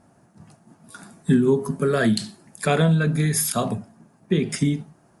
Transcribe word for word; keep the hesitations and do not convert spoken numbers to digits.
ਲੋਕ ਭਲਾਈ ਕਰਨ ਲੱਗੇ ਸਭ ਭੇਖੀ